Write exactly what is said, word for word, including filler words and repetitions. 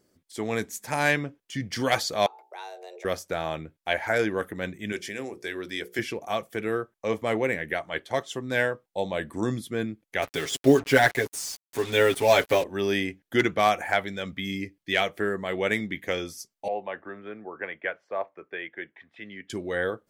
So when it's time to dress up rather than dress down, I highly recommend Indochino. They were the official outfitter of my wedding. I got my tux from there. All my groomsmen got their sport jackets from there as well. I felt really good about having them be the outfitter of my wedding because all of my groomsmen were going to get stuff that they could continue to wear